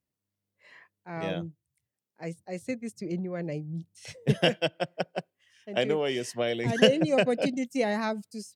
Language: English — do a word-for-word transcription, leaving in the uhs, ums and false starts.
Yeah. Um, I I say this to anyone I meet. and, I know to, why you're smiling. and any opportunity I have to